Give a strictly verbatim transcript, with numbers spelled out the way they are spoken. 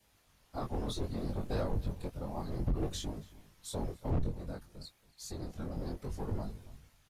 Algunos ingenieros de audio que trabajan en producción son autodidactas, sin entrenamiento formal.